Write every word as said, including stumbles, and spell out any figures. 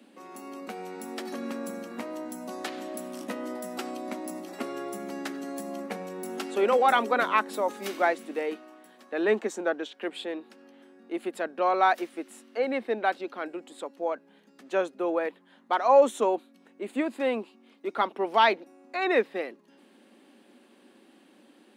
So you know what I'm going to ask of you guys today? The link is in the description. If it's a dollar, if it's anything that you can do to support, just do it. But also, if you think you can provide anything,